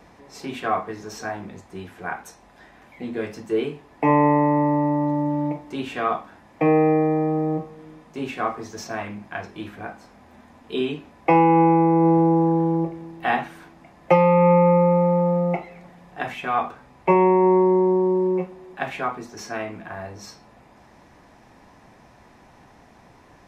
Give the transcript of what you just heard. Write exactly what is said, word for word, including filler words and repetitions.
C sharp is the same as D flat. Then you go to D, D sharp, D sharp is the same as E flat, E, F, F sharp, F sharp is the same as